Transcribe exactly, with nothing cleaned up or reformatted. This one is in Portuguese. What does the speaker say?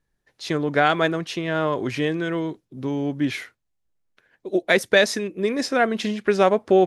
Tinha lugar, mas não tinha o gênero do bicho. O- A espécie nem necessariamente a gente precisava pôr,